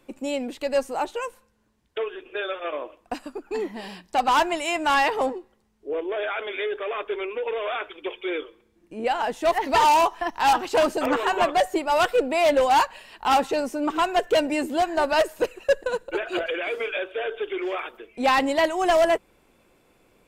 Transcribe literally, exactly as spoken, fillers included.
اتنين مش كده يا استاذ اشرف؟ جوز اتنين اه. طب عامل ايه معاهم؟ والله عامل ايه؟ طلعت من نقره وقعت في دحتير. يا شفت بقى اهو عشان استاذ محمد بس يبقى واخد باله ها عشان استاذ محمد كان بيظلمنا بس. لا العيب الاساسي في الوحده. يعني لا الاولى ولا